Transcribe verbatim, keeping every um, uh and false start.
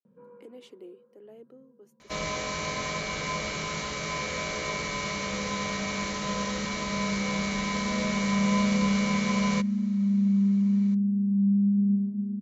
Initially, the label was